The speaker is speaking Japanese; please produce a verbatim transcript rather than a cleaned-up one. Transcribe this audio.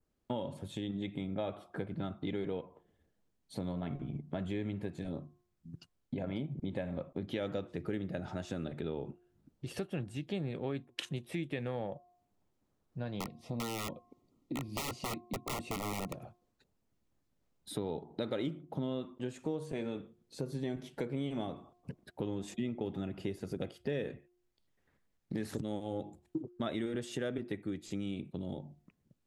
の殺人事件がきっかけとなっていろいろ、その何、まあ、住民たちの闇みたいなのが浮き上がってくるみたいな話なんだけど、一つの事件においについての、何その、全史一個知らないんだ。そう、だからいこの女子高生の殺人をきっかけに、まあ、この主人公となる警察が来て、で、その、まあ、いろいろ調べていくうちに、この